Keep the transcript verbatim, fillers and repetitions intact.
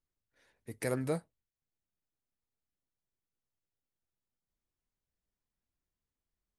الكلام ده.